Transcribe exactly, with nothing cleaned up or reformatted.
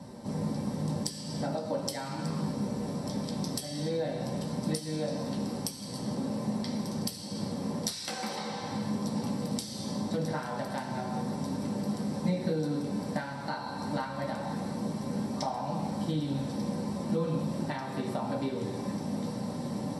แล้วก็กดย้ำไปเรื่อยเรื่อยจนขาดจากกันครับนี่คือการตัดรางประดับของทีมรุ่น แอล สี่สิบสอง ดับเบิลยู